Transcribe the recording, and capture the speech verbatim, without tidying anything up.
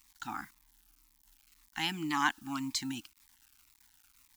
car. I am not one to make